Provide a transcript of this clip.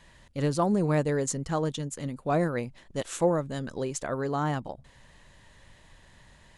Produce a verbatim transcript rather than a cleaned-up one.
It is only where there is intelligence and inquiry that four of them at least are reliable.